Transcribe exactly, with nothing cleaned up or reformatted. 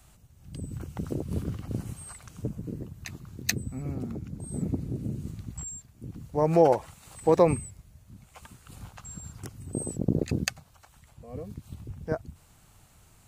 Mm. One more. Bottom. Bottom? Yeah.